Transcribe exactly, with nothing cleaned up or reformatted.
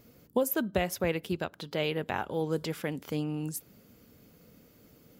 What's the best way to keep up to date about all the different things